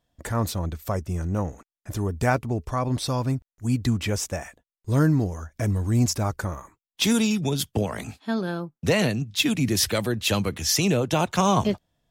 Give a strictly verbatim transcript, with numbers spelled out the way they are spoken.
counts on to fight the unknown. And through adaptable problem solving, we do just that. Learn more at marines dot com. Judy was boring. Hello. Then Judy discovered Chumba Casino dot com. It-